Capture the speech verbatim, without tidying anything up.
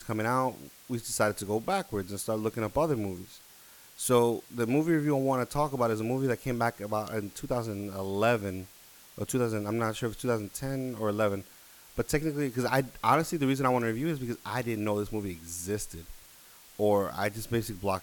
coming out, we decided to go backwards and start looking up other movies. So the movie review I want to talk about is a movie that came back about in two thousand eleven or two thousand. I'm not sure if it's two thousand ten or eleven, but technically, because I honestly the reason I want to review it is because I didn't know this movie existed, or I just basically blocked